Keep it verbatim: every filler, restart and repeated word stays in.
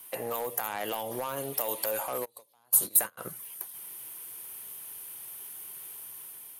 澳大浪灣道對開嗰個巴士站。